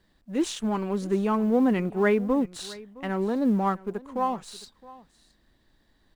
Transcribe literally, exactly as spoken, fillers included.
This one was the young woman in gray boots and a linen marked with a cross.